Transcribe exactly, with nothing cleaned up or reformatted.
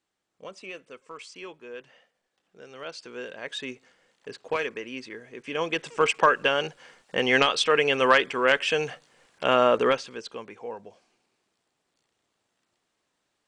Once you get the first seal good, then the rest of it actually is quite a bit easier. If you don't get the first part done and you're not starting in the right direction, uh, the rest of it's going to be horrible.